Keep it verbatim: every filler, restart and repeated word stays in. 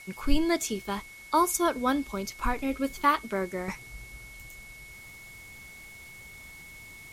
and Queen Latifah also at one point partnered with Fatburger.